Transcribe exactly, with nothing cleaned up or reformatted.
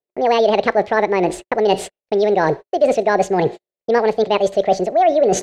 Let me allow you to have a couple of private moments, a couple of minutes between you and God. Do business with God this morning. You might want to think about these two questions. Where are you in the